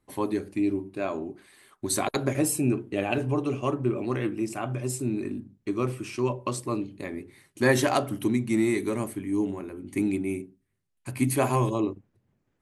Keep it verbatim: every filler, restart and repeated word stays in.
فاضيه كتير وبتاع و... وساعات بحس ان يعني عارف برضو الحوار بيبقى مرعب ليه. ساعات بحس ان الايجار في الشقق اصلا يعني تلاقي شقه ب تلتمية جنيه ايجارها في اليوم ولا ب ميتين جنيه. اكيد فيها حاجه غلط.